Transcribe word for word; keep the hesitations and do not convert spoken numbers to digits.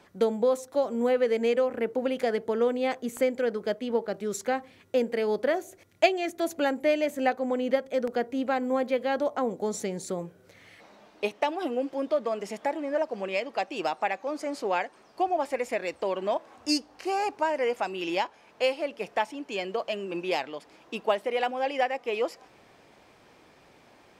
Don Bosco, nueve de enero, República de Polonia y Centro Educativo Katiuska, entre otras. En estos planteles la comunidad educativa no ha llegado a un consenso. Estamos en un punto donde se está reuniendo la comunidad educativa para consensuar cómo va a ser ese retorno y qué padre de familia es el que está sintiendo en enviarlos y cuál sería la modalidad de aquellos